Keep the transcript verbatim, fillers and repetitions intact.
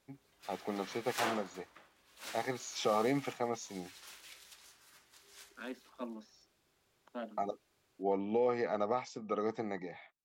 هتكون نفسيتك عاملة ازاي؟ آخر شهرين في خمس سنين. عايز تخلص فعلا. أنا والله أنا بحسب درجات النجاح.